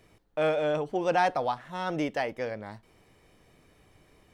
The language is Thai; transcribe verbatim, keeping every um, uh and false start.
เออเออพูดก็ได้แต่ว่าห้ามดีใจเกินนะ